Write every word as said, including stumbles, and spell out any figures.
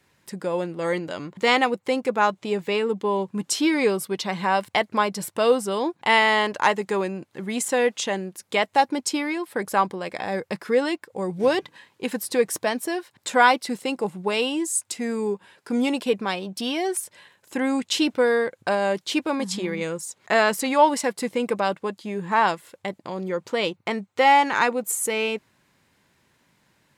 to go and learn them. Then I would think about the available materials which I have at my disposal and either go and research and get that material, for example, like acrylic or wood, if it's too expensive. Try to think of ways to communicate my ideas through cheaper uh, cheaper materials. Mm-hmm. Uh, so you always have to think about what you have at, on your plate. And then I would say